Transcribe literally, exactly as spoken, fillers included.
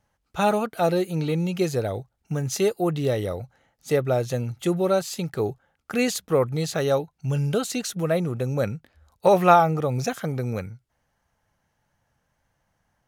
भारत आरो इंलेन्डनि गेजेराव मोनसे अ.डि.आइ.आव जेब्ला जों युवराज सिंहखौ क्रिस ब्रडनि सायाव मोनद' सिक्स बुनाय नुदोंमोन, अब्ला आं रंजाखांदोंमोन।